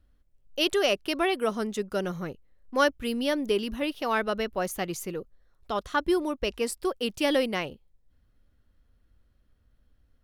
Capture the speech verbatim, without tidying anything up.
এইটো একেবাৰে গ্ৰহণযোগ্য নহয়! মই প্ৰিমিয়াম ডেলিভাৰী সেৱাৰ বাবে পইচা দিছিলো, তথাপিও মোৰ পেকেজটো এতিয়ালৈ নাই!